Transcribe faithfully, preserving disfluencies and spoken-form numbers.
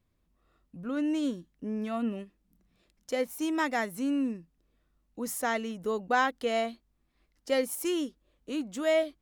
Bluni nyonu chelsea magazine usali dogba ke chelsea ijue